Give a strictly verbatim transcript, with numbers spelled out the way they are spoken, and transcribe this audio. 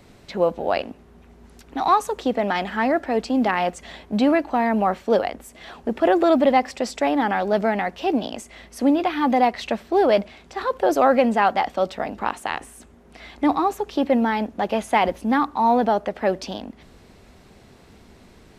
to avoid. Now also keep in mind, higher protein diets do require more fluids. We put a little bit of extra strain on our liver and our kidneys, so we need to have that extra fluid to help those organs out that filtering process. Now also keep in mind, like I said, it's not all about the protein.